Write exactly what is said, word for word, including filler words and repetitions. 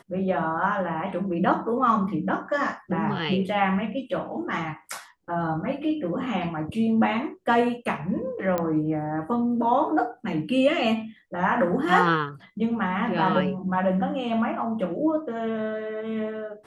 bây giờ là chuẩn bị đất đúng không, thì đất á, là đi ra mấy cái chỗ mà uh, mấy cái cửa hàng mà chuyên bán cây cảnh rồi uh, phân bón đất này kia em, là đủ hết. À, nhưng mà là đừng, mà đừng có nghe mấy ông chủ uh,